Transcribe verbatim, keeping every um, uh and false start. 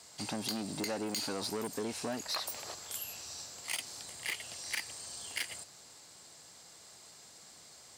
Sometimes you need to do that even for those little bitty flakes.